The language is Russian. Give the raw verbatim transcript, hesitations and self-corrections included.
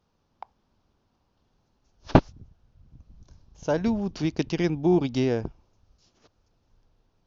салют в екатеринбурге